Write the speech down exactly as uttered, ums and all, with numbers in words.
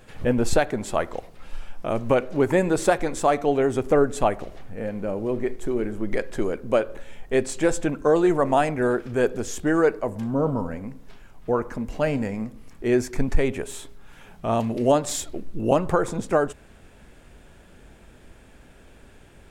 in the second cycle. Uh, but within the second cycle, there's a third cycle, and uh, we'll get to it as we get to it. But it's just an early reminder that the spirit of murmuring or complaining is contagious. Um, once one person starts